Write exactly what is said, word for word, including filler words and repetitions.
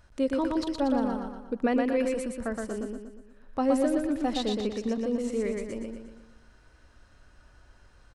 The accomplished Valhalla, with many graces of person, by his own confession takes nothing seriously.